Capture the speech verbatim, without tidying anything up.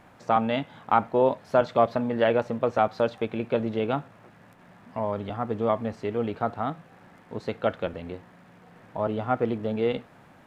सामने आपको सर्च का ऑप्शन मिल जाएगा। सिंपल से आप सर्च पे क्लिक कर दीजिएगा और यहाँ पे जो आपने सेलो लिखा था उसे कट कर देंगे और यहाँ पे लिख देंगे